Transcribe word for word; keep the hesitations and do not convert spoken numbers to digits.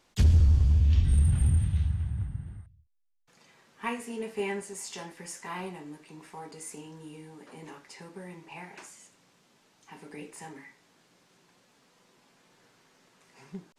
Hi Xena fans, this is Jennifer Sky and I'm looking forward to seeing you in October in Paris. Have a great summer.